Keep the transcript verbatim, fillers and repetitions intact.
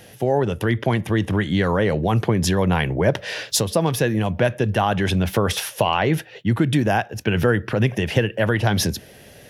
four with a three point three three E R A, a one point oh nine whip. So some have said, you know, bet the Dodgers in the first five. You could do that. It's been a very, I think they've hit it every time since